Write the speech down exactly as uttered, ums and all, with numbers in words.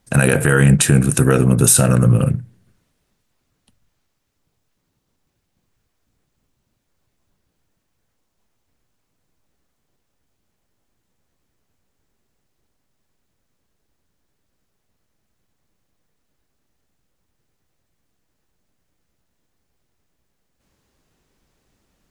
And I got very in tune with the rhythm of the sun and the moon.